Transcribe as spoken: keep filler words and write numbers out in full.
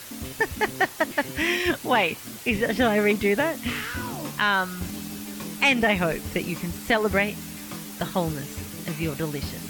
Wait, is that, shall I redo that? Um, and I hope that you can celebrate the wholeness of your delicious.